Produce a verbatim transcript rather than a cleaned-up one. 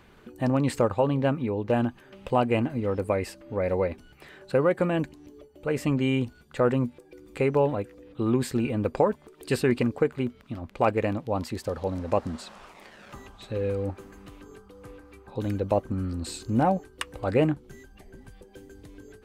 And when you start holding them, you'll then plug in your device right away. So I recommend placing the charging cable like loosely in the port, just so you can quickly, you know, plug it in once you start holding the buttons. So holding the buttons now, plug in.